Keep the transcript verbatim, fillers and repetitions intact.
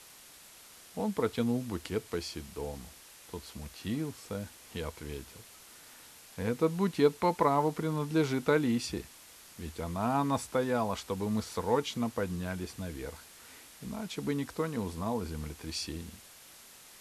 Он протянул букет Посейдону. Тот смутился и ответил: «Этот букет по праву принадлежит Алисе, ведь она настояла, чтобы мы срочно поднялись наверх, иначе бы никто не узнал о землетрясении».